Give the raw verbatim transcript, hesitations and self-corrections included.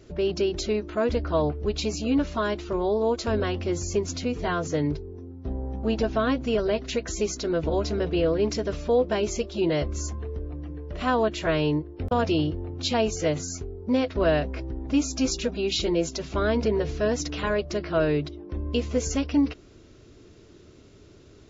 B D two protocol, which is unified for all automakers since two thousand. We divide the electric system of automobile into the four basic units: powertrain, body, chassis, network. This distribution is defined in the first character code. If the second